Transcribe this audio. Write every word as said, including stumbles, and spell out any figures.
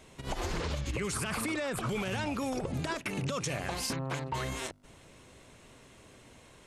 Już za chwilę w Bumerangu Duck Dodgers.